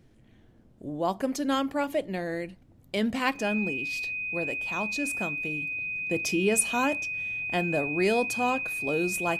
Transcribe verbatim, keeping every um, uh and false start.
Welcome to Nonprofit Nerd, Impact Unleashed, where the couch is comfy, the tea is hot, and the real talk flows like